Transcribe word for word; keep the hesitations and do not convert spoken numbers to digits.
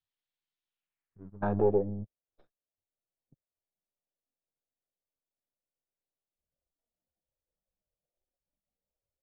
Rica ederim.